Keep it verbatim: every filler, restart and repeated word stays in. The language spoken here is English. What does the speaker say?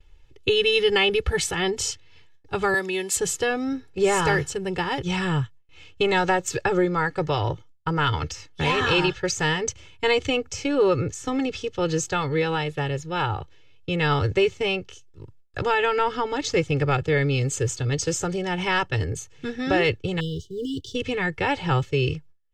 eighty to ninety percent of our immune system yeah. starts in the gut. Yeah. You know, that's a remarkable amount, right? Yeah. eighty percent. And I think, too, so many people just don't realize that as well. You know, they think, well, I don't know how much they think about their immune system. It's just something that happens. Mm-hmm. But, you know, if we're not keeping our gut healthy,